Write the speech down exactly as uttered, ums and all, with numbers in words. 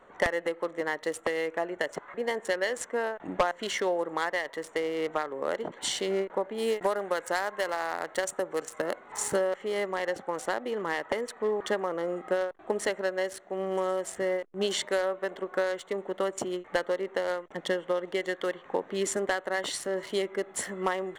care decurg din aceste calități. Bineînțeles că va fi și o urmare a acestei evaluări și copiii vor învăța de la această vârstă să fie mai responsabili, mai atenți cu ce mănâncă, cum se hrănesc, cum se mișcă, pentru că știm cu toții, datorită acestor gadgeturi, copiii sunt atrași să fie cât mai